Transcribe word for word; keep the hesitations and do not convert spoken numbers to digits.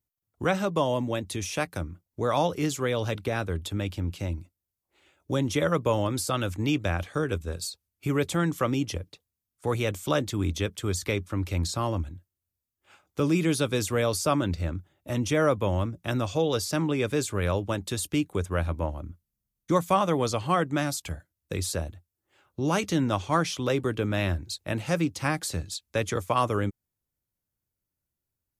Rehoboam went to Shechem, where all Israel had gathered to make him king. When Jeroboam son of Nebat heard of this, he returned from Egypt, for he had fled to Egypt to escape from King Solomon. The leaders of Israel summoned him, and Jeroboam and the whole assembly of Israel went to speak with Rehoboam. "Your father was a hard master," they said. "Lighten the harsh labor demands and heavy taxes that your father imposed."